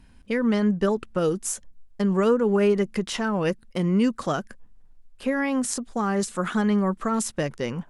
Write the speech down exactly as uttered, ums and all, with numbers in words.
Here men built boats and rowed away to Keechawik and Nucluc, carrying supplies for hunting or prospecting.